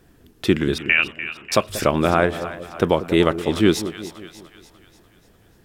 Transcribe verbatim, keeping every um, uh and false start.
tydeligvis sagt fra om det her tilbake i hvert fall tjue